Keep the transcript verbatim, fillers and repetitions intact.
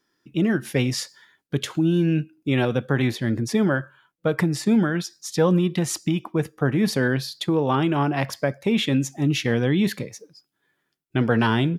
interface between, you know, the producer and consumer, but consumers still need to speak with producers to align on expectations and share their use cases. Number nine,